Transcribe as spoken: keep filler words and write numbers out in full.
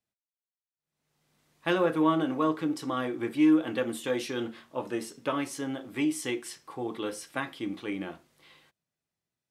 Hello everyone and welcome to my review and demonstration of this Dyson V six cordless vacuum cleaner.